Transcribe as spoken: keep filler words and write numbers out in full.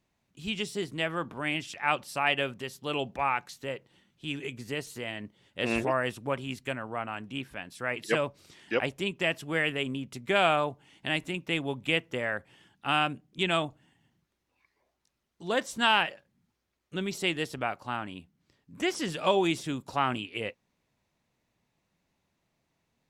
he just has never branched outside of this little box that he exists in as mm-hmm. far as what he's going to run on defense, right? Yep. So yep. I think that's where they need to go, and I think they will get there. Um, you know, let's not – let me say this about Clowney. This is always who Clowney is.